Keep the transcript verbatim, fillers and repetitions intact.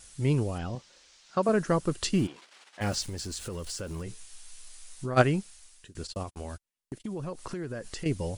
Meanwhile, how about a drop of tea? Asked Missus Phillips suddenly. Roddy, to the sophomore, if you will help clear that table,